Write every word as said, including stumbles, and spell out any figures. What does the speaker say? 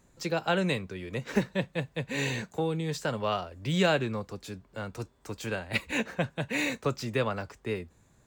土地があるねんというね購入したのはリアルの土地あと途中じゃない土地ではなくて